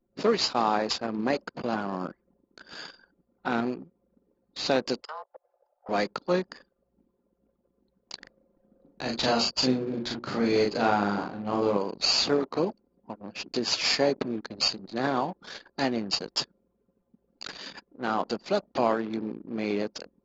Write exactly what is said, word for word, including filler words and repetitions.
resize and make planner and set the right click and just to, to create uh, another circle of this shape you can see now and insert. Now the flat part you made it